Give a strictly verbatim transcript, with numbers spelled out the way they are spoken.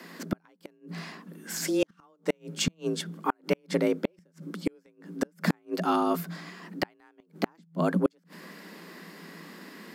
but I can see how they change on a day-to-day basis using this kind of dynamic dashboard, which